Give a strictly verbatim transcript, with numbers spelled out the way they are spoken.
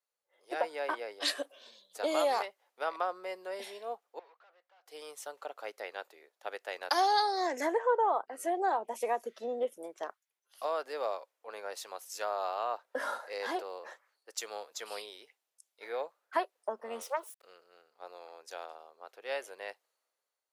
いやいやいやいやじゃあいやいや満面満面のエビのを浮かべた店員さんから買いたいなという食べたいなという。ああなるほど、それなら私が適任ですね。じゃあああではお願いします。じゃあえっ、ー、と、はい、注文注文いい？いくよ。はいお伺いします。うんうん、あのじゃあまあとりあえずね